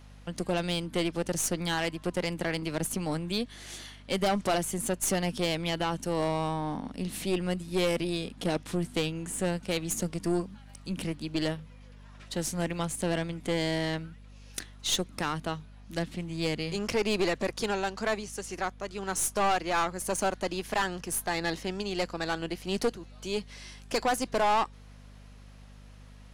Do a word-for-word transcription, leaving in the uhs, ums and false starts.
molto con la mente, di poter sognare, di poter entrare in diversi mondi, ed è un po' la sensazione che mi ha dato il film di ieri, che è Poor Things, che hai visto anche tu, incredibile, cioè sono rimasta veramente scioccata dal film di ieri. Incredibile, per chi non l'ha ancora visto si tratta di una storia, questa sorta di Frankenstein al femminile come l'hanno definito tutti, che quasi però